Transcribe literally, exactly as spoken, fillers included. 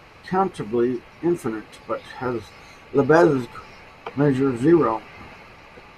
countably infinite, but has Lebesgue measure zero.